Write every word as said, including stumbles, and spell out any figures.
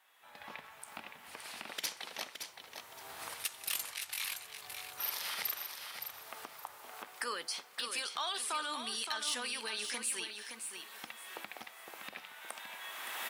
Good. Good. If you'll all if follow you'll me, all follow I'll show me, you where, I'll you, can you where you can sleep.